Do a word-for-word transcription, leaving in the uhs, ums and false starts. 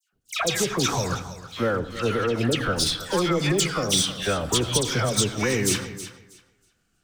A different color. Where, for the early midterms. Or the midterms. Yeah. We're supposed to have this wave